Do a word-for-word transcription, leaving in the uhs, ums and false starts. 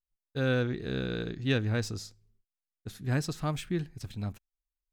äh, äh, hier, wie heißt es? Das, wie heißt das Farmspiel? Jetzt hab ich den Namen.